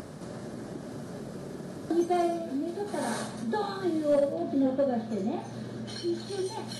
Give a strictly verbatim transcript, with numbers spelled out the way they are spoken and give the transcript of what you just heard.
にかいめとったらドーンいう大きな音がしてね、一瞬ね